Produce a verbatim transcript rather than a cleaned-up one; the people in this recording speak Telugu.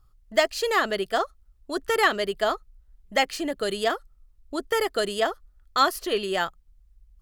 దక్షిణ అమెరికా, ఉత్తర అమెరికా, దక్షిణ కొరియా, ఉత్తర కొరియా, ఆస్ట్రేలియా.